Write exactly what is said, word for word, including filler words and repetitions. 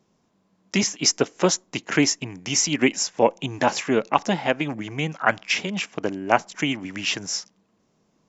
This is the first decrease in D C rates for industrial after having remained unchanged for the last three revisions.